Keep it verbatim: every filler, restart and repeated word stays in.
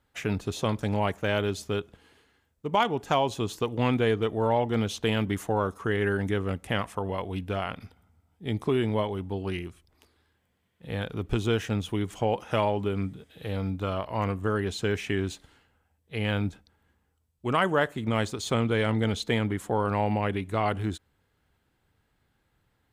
to something like that is that the Bible tells us that one day that we're all going to stand before our Creator and give an account for what we've done, including what we believe, and the positions we've held and, and uh, on various issues. And when I recognize that someday I'm going to stand before an almighty God who's